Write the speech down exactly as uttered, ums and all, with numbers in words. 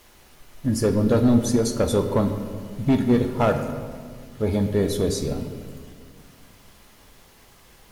En segundas nupcias casó con Birger Jarl, regente de Suecia.